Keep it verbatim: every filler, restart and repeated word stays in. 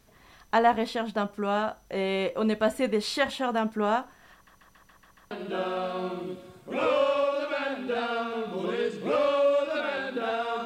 à la recherche d'emploi et on est passé des chercheurs d'emploi